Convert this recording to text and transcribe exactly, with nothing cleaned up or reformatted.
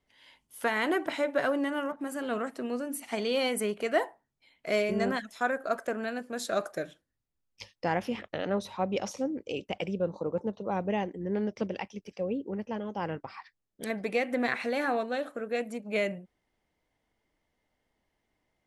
فانا بحب قوي ان انا اروح مثلا لو رحت مدن ساحليه زي كده، آه، ان انا مم. اتحرك اكتر وان انا اتمشى اكتر. تعرفي انا وصحابي اصلا إيه، تقريبا خروجاتنا بتبقى عباره عن اننا نطلب الاكل تيك اواي ونطلع نقعد على البحر. بجد ما احلاها والله الخروجات دي بجد.